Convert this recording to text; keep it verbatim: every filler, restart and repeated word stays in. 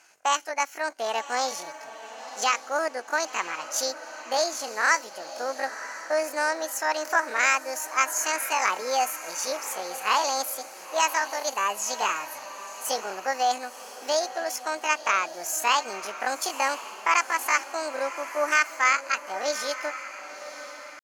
perto da fronteira com o Egito. De acordo com Itamaraty, desde nove de outubro, os nomes foram informados às chancelarias egípcia e israelense e às autoridades de Gaza. Segundo o governo, veículos contratados seguem de prontidão para passar com o grupo por Rafah até o Egito